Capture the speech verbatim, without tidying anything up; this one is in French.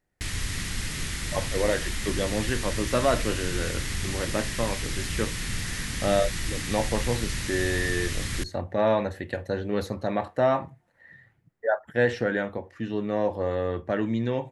Après voilà, j'ai plutôt bien mangé, enfin ça ça va, tu vois? Je je je mourrais pas de faim, ça c'est sûr. Heu, non franchement ça c'était bon c'était sympa. On a fait Cartagena, Santa Marta et après je suis allé encore plus au nord, heu, Palomino.